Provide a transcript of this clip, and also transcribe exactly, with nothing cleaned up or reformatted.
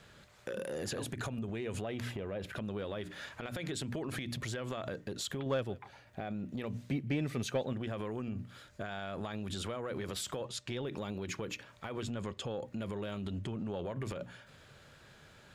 It's, it's become the way of life here, right? It's become the way of life, and I think it's important for you to preserve that at, at school level. Um, you know, be, being from Scotland, we have our own uh, language as well, right? We have a Scots Gaelic language, which I was never taught, never learned, and don't know a word of it.